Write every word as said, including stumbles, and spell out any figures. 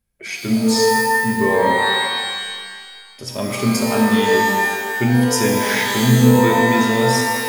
bestimmt über, das waren bestimmt so an die fünfzehn Stunden oder irgendwie sowas.